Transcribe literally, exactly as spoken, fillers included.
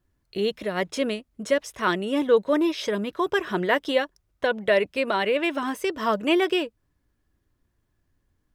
एक राज्य में जब स्थानीय लोगों ने श्रमिकों पर हमला किया तब डर के मारे वे वहाँ से भागने लगे।